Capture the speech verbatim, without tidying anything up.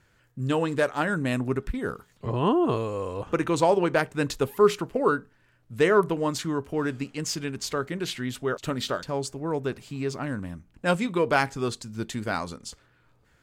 knowing that Iron Man would appear. Oh. But it goes all the way back then to the first report. They're the ones who reported the incident at Stark Industries where Tony Stark tells the world that he is Iron Man. Now, if you go back to those to the two thousands,